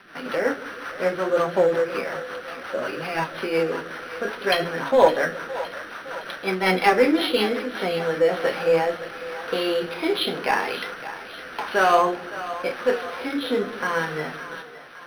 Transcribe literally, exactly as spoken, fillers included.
later, there's a little holder here. So you have to put thread in the holder. And then every machine is the same with this. It has a tension guide. So it puts tension on this